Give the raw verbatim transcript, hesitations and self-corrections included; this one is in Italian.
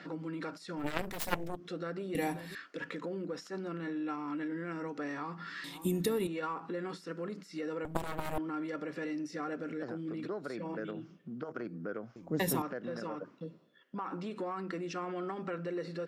comunicazione, anche se è brutto da dire, perché comunque essendo nella, nell'Unione Europea, in teoria le nostre polizie dovrebbero avere una via preferenziale per le esatto, comunicazioni. Dovrebbero, dovrebbero. Questo esatto, esatto. Ma dico anche, diciamo, non per delle situazioni